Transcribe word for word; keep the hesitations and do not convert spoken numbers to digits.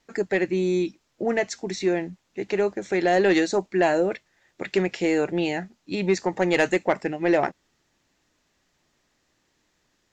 que perdí una excursión, que creo que fue la del hoyo soplador, porque me quedé dormida y mis compañeras de cuarto no me levantaron.